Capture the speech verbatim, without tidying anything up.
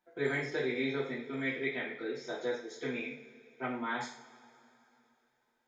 prevents the release of inflammatory chemicals such as histamine from mast